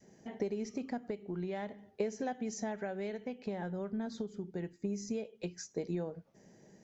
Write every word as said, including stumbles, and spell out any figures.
característica peculiar es la pizarra verde que adorna su superficie exterior.